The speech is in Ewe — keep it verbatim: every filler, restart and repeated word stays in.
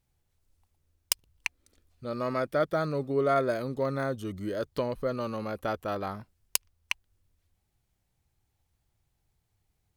Nɔnɔmetata nogo la le ŋgɔ na dzogoe etɔ̃ ƒe nɔnɔmetata la.